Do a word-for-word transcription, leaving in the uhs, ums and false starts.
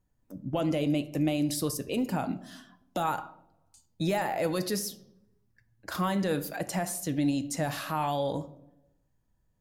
one day make the main source of income. But yeah, it was just kind of a testimony to how